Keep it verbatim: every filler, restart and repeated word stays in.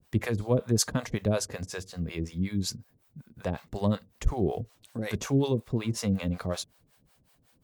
Because what this country does consistently is use that blunt tool, right. the tool of policing and incarceration